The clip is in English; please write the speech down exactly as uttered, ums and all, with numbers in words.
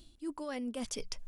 You go and get it.